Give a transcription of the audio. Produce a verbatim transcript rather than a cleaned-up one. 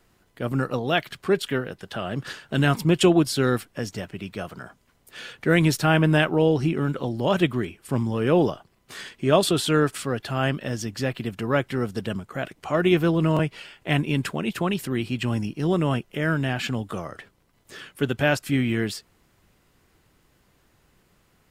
Governor-elect Pritzker, at the time, announced Mitchell would serve as deputy governor. During his time in that role, he earned a law degree from Loyola. He also served for a time as executive director of the Democratic Party of Illinois, and in twenty twenty-three he joined the Illinois Air National Guard. For the past few years,